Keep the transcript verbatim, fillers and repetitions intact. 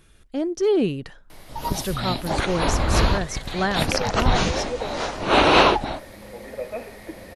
Indeed. Mister Copper's voice expressed loud surprise.